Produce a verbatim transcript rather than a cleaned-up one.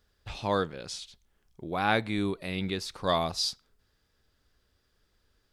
harvest Wagyu Angus cross